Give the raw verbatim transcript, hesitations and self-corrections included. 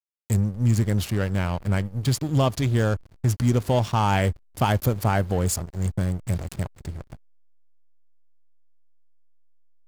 in music industry right now, and I just love to hear his beautiful, high, five foot five voice on anything, and I can't wait to hear that.